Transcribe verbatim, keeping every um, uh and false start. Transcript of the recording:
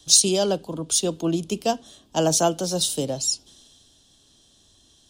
denuncia la corrupció política a les altes esferes.